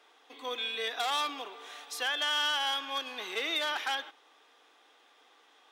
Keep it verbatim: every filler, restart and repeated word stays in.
كل أمر سلام هي حتى